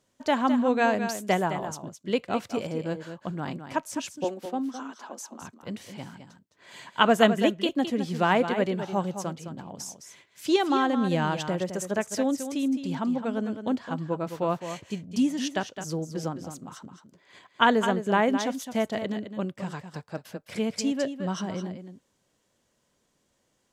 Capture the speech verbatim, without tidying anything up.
der Hamburger im Stella-Haus mit Blick auf die Elbe und nur einen Katzensprung vom Rathausmarkt entfernt. Aber sein Blick geht natürlich weit über den Horizont hinaus. Viermal im Jahr stellt euch das Redaktionsteam die Hamburgerinnen und Hamburger vor, die diese Stadt so besonders machen. Allesamt LeidenschaftstäterInnen und Charakterköpfe, kreative MacherInnen.